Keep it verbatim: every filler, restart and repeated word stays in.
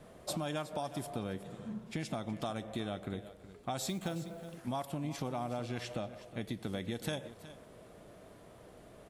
Իրաց պատիվ տվեք, չի նշանակում տարեք կերակրեք, այսինքն մարդուն ինչ որ անհրաժեշտ է, դա տվեք, եթե